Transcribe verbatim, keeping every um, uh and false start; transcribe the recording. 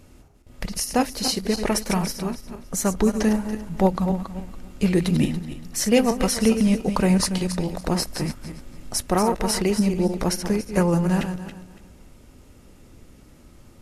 Представьте себе пространство, забытое Богом и людьми. Слева последние украинские блокпосты, справа последние блокпосты ЛНР